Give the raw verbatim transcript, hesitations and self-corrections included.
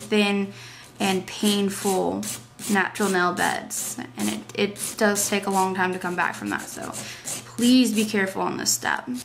thin and painful natural nail beds, and it, it does take a long time to come back from that, so please be careful on this step.